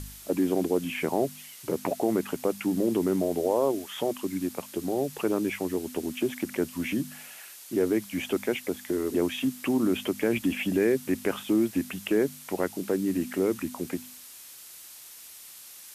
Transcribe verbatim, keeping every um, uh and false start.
à des endroits différents, ben pourquoi on ne mettrait pas tout le monde au même endroit, au centre du département, près d'un échangeur autoroutier, ce qui est le cas de Vougy, et avec du stockage, parce qu'il y a aussi tout le stockage des filets, des perceuses, des piquets, pour accompagner les clubs, les compétitions.